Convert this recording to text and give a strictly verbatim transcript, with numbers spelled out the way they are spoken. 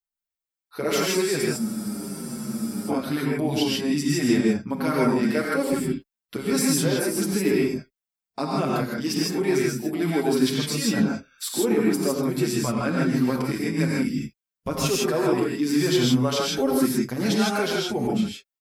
Хорошо известно, под хлебобулочные изделия, макароны и картофель, то вес снижается быстрее. Однако, если урезать углеводы слишком сильно, вскоре вы столкнетесь с банальной нехваткой энергии. Подсчет калорий и взвешивание ваших порций, конечно, окажет помощь.